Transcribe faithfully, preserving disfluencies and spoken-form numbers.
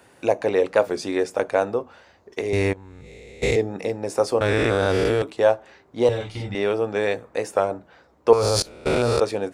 la calidad del café sigue destacando. Eh, en, en esta zona de Antioquia y en el Quindío es donde están todas las plantaciones